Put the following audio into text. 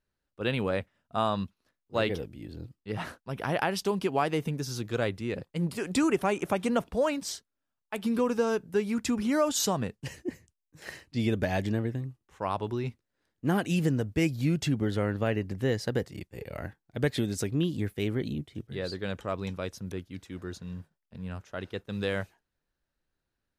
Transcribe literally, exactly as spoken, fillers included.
But anyway, um, like abuse it. Yeah, like I, I just don't get why they think this is a good idea. And d- dude, if I if I get enough points, I can go to the the YouTube Heroes Summit. Do you get a badge and everything? Probably. Not even the big YouTubers are invited to this. I bet you they are. I bet you it's like meet your favorite YouTubers. Yeah, they're gonna probably invite some big YouTubers and and you know try to get them there.